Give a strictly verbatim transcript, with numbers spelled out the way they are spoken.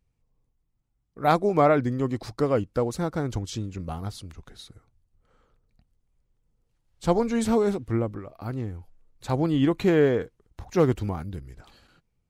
라고 말할 능력이 국가가 있다고 생각하는 정치인이 좀 많았으면 좋겠어요. 자본주의 사회에서 블라블라 아니에요. 자본이 이렇게 폭주하게 두면 안 됩니다.